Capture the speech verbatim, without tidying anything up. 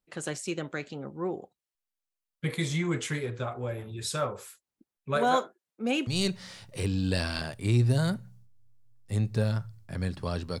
because I see them breaking a rule. Because you were treated that way yourself. Like well, that. maybe. مين إلا إذا أنت عملت واجبك